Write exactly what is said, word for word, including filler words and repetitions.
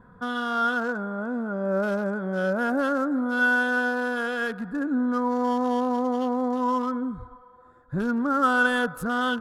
دلون المارة